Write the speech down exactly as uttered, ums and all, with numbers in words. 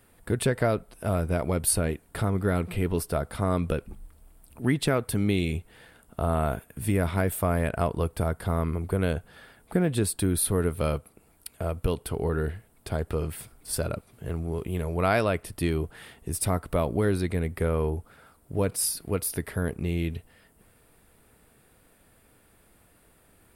go check out uh, that website, common ground cables dot com. But reach out to me uh, via hi-fi at outlook dot com. I'm gonna I'm gonna just do sort of a, a built to order type of setup, and we'll, you know, what I like to do is talk about where is it going to go, what's what's the current need.